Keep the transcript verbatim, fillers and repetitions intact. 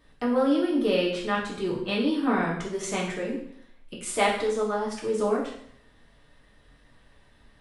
And will you engage not to do any harm to the sentry, except as a last resort?